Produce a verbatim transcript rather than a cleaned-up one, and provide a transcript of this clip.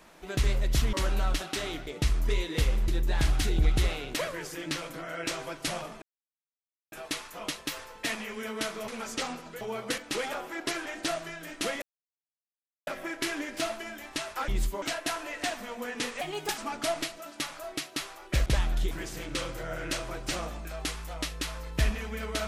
A bit of tree for another day, bit feel it, do the damn thing again. Every single girl of a top, anywhere we go, we stop. We have to build it up, we have to build it up. He's for you done it everywhere, and he touch my cup. Back every single girl of a top, anywhere we